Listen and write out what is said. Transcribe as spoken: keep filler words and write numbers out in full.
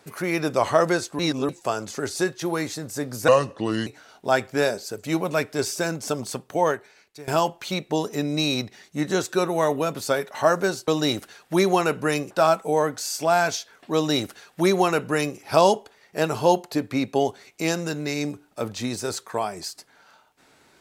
created the Harvest Relief Funds for situations exactly like this. If you would like to send some support to help people in need, you just go to our website, Harvest Relief. We want to bring .org slash relief. We want to bring help and hope to people in the name of Jesus Christ.